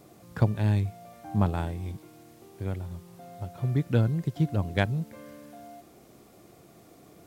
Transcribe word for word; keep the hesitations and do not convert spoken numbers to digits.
không ai mà lại gọi là mà không biết đến cái chiếc đòn gánh